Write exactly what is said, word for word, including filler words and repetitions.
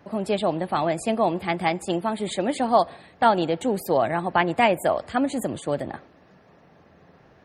有空接受我们的访问，先跟我们谈谈警方是什么时候到你的住所，然后把你带走，他们是怎么说的呢？